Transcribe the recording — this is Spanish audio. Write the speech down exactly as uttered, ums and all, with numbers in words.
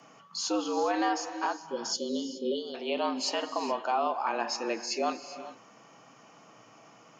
Sus buenas actuaciones le valieron ser convocado a la selección.